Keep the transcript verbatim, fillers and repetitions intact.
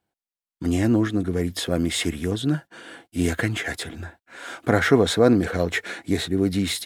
Мне нужно говорить с вами серьезно и окончательно. Прошу вас, Иван Михайлович, если вы действительно